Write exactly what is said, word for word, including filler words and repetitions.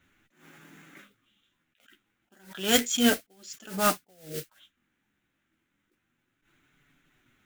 проклятие острова оук